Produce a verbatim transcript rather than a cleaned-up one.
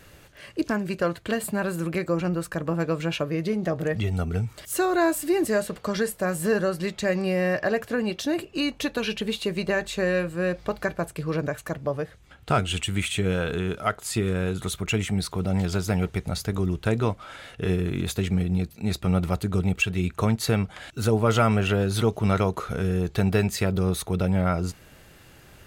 I pan Witold Plesnar z drugiego Urzędu Skarbowego w Rzeszowie. Dzień dobry. Dzień dobry. Coraz więcej osób korzysta z rozliczeń elektronicznych i czy to rzeczywiście widać w podkarpackich urzędach skarbowych? Tak, rzeczywiście akcję rozpoczęliśmy składanie zeznań od piętnastego lutego. Jesteśmy nie, niespełna dwa tygodnie przed jej końcem. Zauważamy, że z roku na rok tendencja do składania